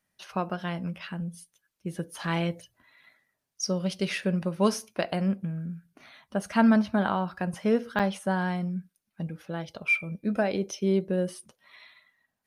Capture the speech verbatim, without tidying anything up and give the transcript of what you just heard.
vorbereiten kannst, diese Zeit so richtig schön bewusst beenden. Das kann manchmal auch ganz hilfreich sein, wenn du vielleicht auch schon über E T bist,